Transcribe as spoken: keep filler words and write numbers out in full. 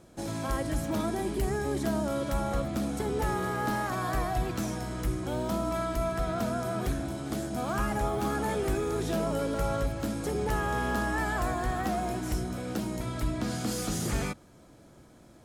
I just wanna use your love tonight. Oh, I don't wanna lose your love tonight.